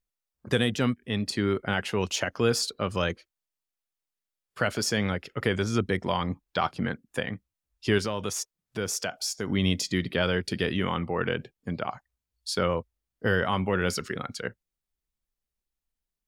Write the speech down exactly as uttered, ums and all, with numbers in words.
then I jump into an actual checklist of like prefacing like, okay, this is a big, long document thing. Here's all the, the steps that we need to do together to get you onboarded in Doc. So, or onboarded as a freelancer.